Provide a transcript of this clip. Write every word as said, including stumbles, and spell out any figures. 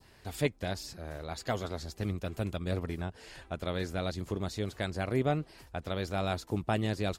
efectes, eh, les causes les estem intentant també esbrinar a través de les informacions que ens arriben, a través de les companyes i els